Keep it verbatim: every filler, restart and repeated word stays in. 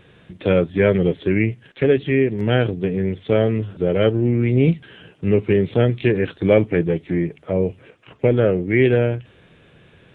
ته زیان رسوي. کله چې مغز د انسان ضرر وویني نو په انسان کې اختلال پیدا کوي او خپله ویره